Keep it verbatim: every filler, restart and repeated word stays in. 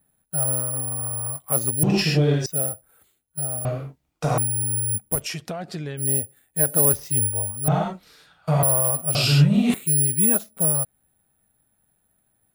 а, озвучивается а, там, почитателями этого символа, да? А, жених и невеста